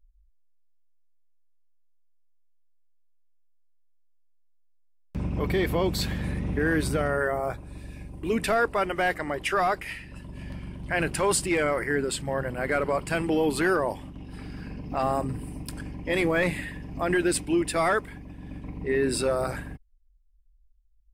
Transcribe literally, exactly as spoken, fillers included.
Okay folks, here's our uh, blue tarp on the back of my truck. Kind of toasty out here this morning. I got about ten below zero. Um, anyway, under this blue tarp is uh,